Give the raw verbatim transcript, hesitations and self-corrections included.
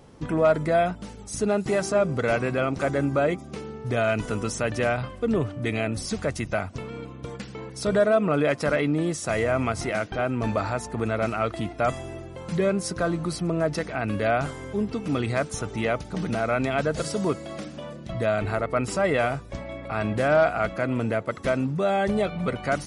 keluarga senantiasa berada dalam keadaan baik dan tentu saja penuh dengan sukacita. Saudara, melalui acara ini saya masih akan membahas kebenaran Alkitab dan sekaligus mengajak Anda untuk melihat setiap kebenaran yang ada tersebut. Dan harapan saya, Anda akan mendapatkan banyak berkat